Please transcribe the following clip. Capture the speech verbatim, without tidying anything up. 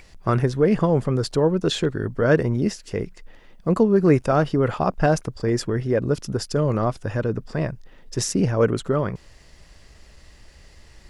On his way home from the store with the sugar, bread, and yeast cake, Uncle Wiggily thought he would hop past the place where he had lifted the stone off the head of the plant to see how it was growing.